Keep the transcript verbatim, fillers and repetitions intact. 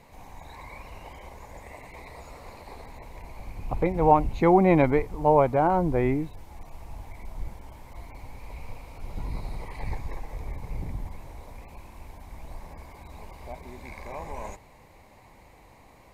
I think they want tuning a bit lower down, these.